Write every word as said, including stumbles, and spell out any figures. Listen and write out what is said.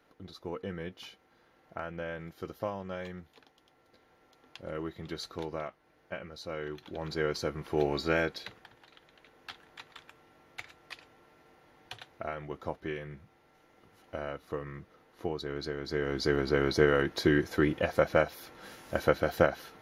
underscore image, and then for the file name uh, we can just call that M S O one zero seven four Z, and we're copying uh, from four zero zero zero zero zero zero to three F F F F F F F.